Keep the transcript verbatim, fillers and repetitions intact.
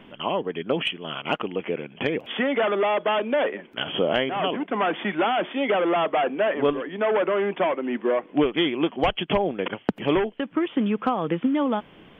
And I already know she lying. I could look at her and tell. She ain't got to lie about nothing. Now, so I ain't nah, know. You talking about she lying? She ain't got to lie about nothing, well, bro. You know what? Don't even talk to me, bro. Well, hey, look, watch your tone, nigga. Hello? The person you called is no longer.